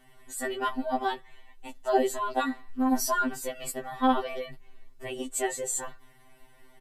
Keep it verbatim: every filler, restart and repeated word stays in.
niin mä huomaan, että toisaalta mä oon saanut sen, mistä mä haaveilin. Tai itse asiassa